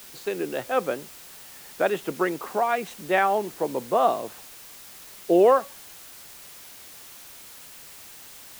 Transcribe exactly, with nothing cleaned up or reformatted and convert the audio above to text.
ascend into heaven, that is to bring Christ down from above, or